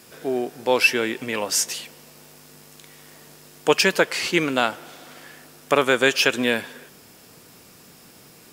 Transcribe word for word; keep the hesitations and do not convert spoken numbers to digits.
u Božjoj milosti. Početak himna prve večernje